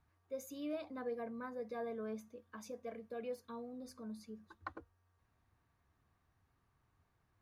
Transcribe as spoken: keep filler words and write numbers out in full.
Decide navegar más allá del oeste, hacia territorios aún desconocidos.